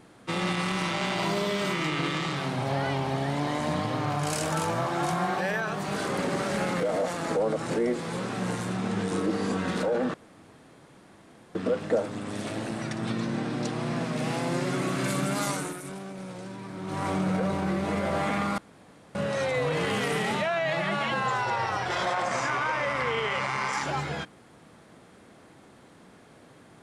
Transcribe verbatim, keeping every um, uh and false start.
Sehen. Und Böttger.